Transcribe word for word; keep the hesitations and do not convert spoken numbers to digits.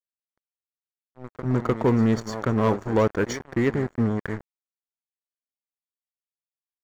На каком месте канал влад а четыре в мире?